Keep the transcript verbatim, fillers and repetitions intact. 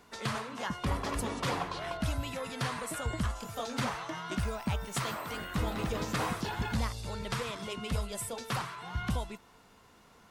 You know ya, like I told ya. Give me all your numbers so I can phone ya. Your girl acting stank, think call me your phone. Not on the bed, lay me on your sofa. Call me